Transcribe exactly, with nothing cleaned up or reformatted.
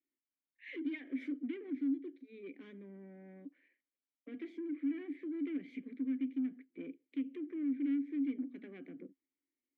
いや、そでもその時、あの、私のフランス語では仕事ができなくて、結局フランス人の方々と